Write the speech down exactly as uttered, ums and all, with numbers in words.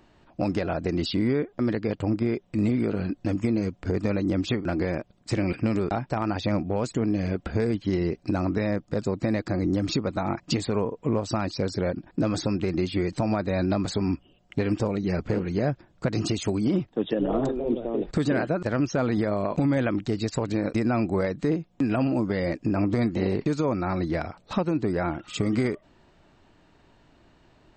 온게라데니 시유 아메리카 동기 뉴욕 남긴의 배도는 냠십 나게 지령 누르 다나싱 보스톤의 배기 낭대 배도되네 칸 냠십다 지수로 로스앤젤레스에 남섬데니 시유 토마데 남섬 이름토리야 배우리야 같은지 쇼이 도전아 도전하다 드럼살이야 우멜람 계지 소진 디난고에데 남우베 낭된데 요조 나리야 하던도야 쉔게